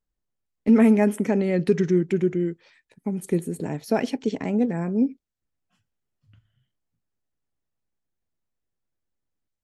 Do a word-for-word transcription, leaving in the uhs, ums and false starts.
In meinen ganzen Kanälen. Du, du, du, du, du, du. Performance Skills ist live. So, ich habe dich eingeladen.